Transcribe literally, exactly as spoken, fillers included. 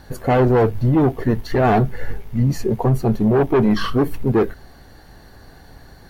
Kaiser Diokletian ließ in Konstantinopel die Schriften der